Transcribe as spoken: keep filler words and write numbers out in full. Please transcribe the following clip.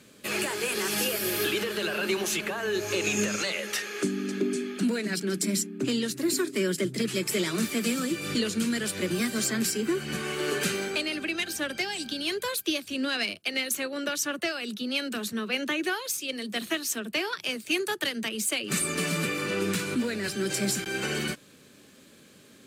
Cadena cien. Líder de la radio musical en Internet. Buenas noches. En los tres sorteos del triplex de la once de hoy, los números premiados han sido... En el primer sorteo el quinientos diecinueve, en el segundo sorteo el quinientos noventa y dos y en el tercer sorteo el ciento treinta y seis. Buenas noches.